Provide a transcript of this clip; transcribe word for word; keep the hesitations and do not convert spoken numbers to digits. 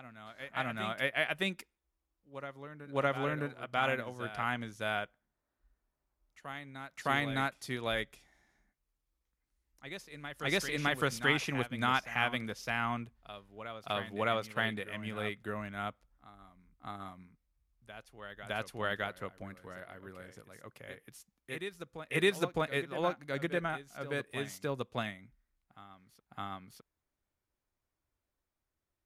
I don't know. I, I don't I know. Think I, I think what I've learned what I've learned it about it over that time is that trying not trying to, like, not to like. I guess in my frustration, I guess in my frustration with not, with not having the sound of what I was trying, of what I was trying to emulate growing up, um, um, that's where I got. That's to where I got to a point where I realized that, like, okay, it's it is the play. It is the play. A good amount of it is still the playing. Um, um.